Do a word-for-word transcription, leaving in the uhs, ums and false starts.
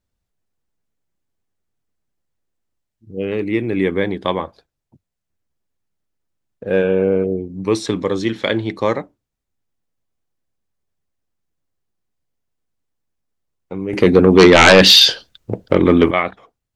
الين الياباني طبعا. أه بص، البرازيل في انهي قارة؟ امريكا الجنوبية، عاش. يلا اللي بعده.